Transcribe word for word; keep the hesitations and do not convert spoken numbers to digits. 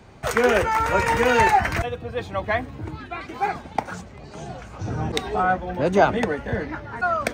Good. Looks good. Play the position, okay? Good job. Me right there.